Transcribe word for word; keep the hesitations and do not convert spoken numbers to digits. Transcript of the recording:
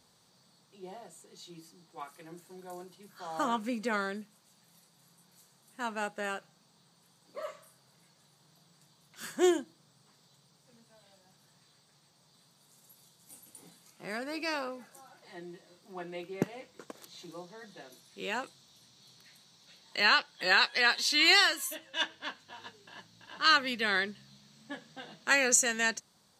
Yes, she's blocking him from going too far. I'll be darned. How about that? There they go. And when they get it, she will herd them. Yep. Yep, yep, yep, she is. I'll be darned. I gotta send that to